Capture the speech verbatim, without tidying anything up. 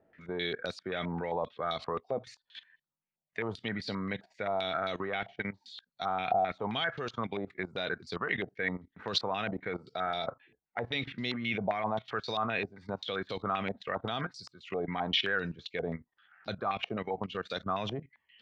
the S V M rollup uh, for Eclipse, there was maybe some mixed uh, reactions. Uh, uh, so my personal belief is that it's a very good thing for Solana because uh, I think maybe the bottleneck for Solana isn't necessarily tokenomics or economics. It's just really mind share and just getting adoption of open source technology.